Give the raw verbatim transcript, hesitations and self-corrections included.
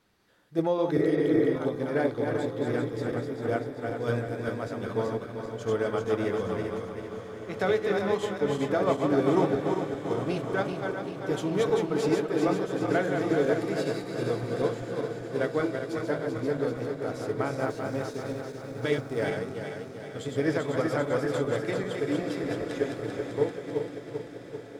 De modo que en general, como los estudiantes en particular puedan entender más y mejor sobre la materia económica. Esta vez tenemos como invitado a Julio de Bruno, economista, que asumió como presidente del Banco Central en medio de la crisis de dos mil dos, de la cual se están cumpliendo en estas semanas, meses, veinte años. Nos interesa conversar con él sobre aquella experiencia y las lecciones que dejó